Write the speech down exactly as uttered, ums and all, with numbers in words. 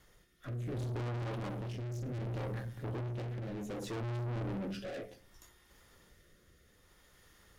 Anschlussrohren werden auf verschiedensten jedoch korrupte Kanalisationsrohre steigt.